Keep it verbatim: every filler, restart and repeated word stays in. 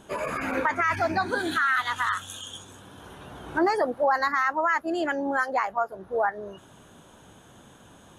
ประชาชนต้องพึ่งพานะคะมันไม่สมควรนะคะเพราะว่าที่นี่มันเมืองใหญ่พอสมควร